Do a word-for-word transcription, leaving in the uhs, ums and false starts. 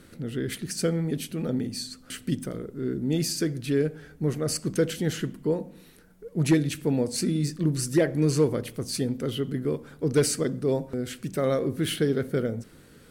że jeśli chcemy mieć tu na miejscu szpital, miejsce, gdzie można skutecznie, szybko udzielić pomocy i, lub zdiagnozować pacjenta, żeby go odesłać do szpitala wyższej referencji.